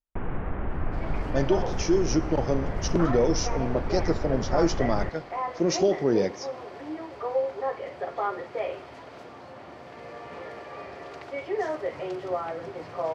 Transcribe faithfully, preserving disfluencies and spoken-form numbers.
Mijn dochtertje zoekt nog een schoenendoos om een maquette van ons huis te maken voor een schoolproject. Did you know that Angel Island is called